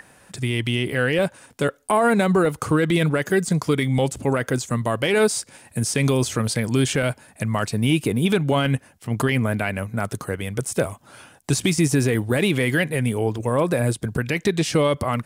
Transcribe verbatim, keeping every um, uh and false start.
to the A B A area. There are a number of Caribbean records, including multiple records from Barbados and singles from Saint Lucia and Martinique, and even one from Greenland. I know, not the Caribbean, but still. The species is a ready vagrant in the Old World and has been predicted to show up on